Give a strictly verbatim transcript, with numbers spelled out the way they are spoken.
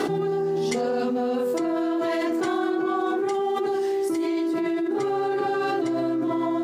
Je me ferai